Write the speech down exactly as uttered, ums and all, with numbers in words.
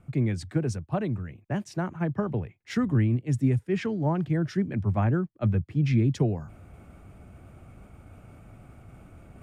looking as good as a putting green. That's not hyperbole. TruGreen is the official lawn care treatment provider of the P G A Tour.